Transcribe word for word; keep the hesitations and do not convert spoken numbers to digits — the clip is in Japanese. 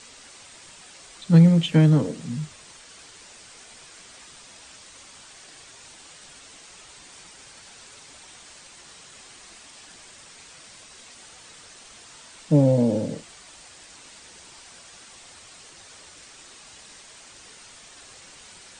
つなぎも嫌いなの？ああ。